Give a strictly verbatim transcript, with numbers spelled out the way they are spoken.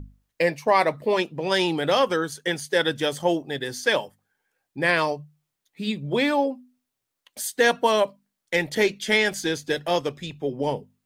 and try to point blame at others instead of just holding it himself. Now, he will step up and take chances that other people won't.